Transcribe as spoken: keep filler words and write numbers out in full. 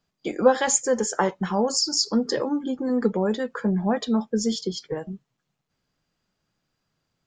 Die Überreste des alten Hauses und der umliegenden Gebäude können heute noch besichtigt werden.